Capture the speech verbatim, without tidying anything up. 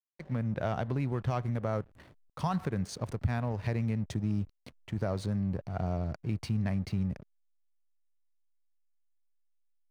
segment, uh, I believe we're talking about confidence of the panel heading into the two thousand eighteen nineteen